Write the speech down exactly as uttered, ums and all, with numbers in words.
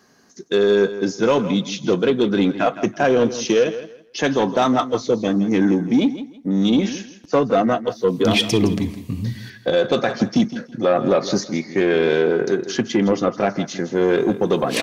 y, zrobić dobrego drinka, pytając się, czego dana osoba nie lubi, niż co dana osoba niż to lubi. Mhm. To taki tip dla, dla wszystkich. Szybciej można trafić w upodobania.